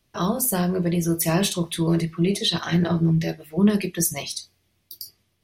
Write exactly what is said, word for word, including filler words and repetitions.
Aussagen über die Sozialstruktur und die politische Einordnung der Bewohner gibt es nicht.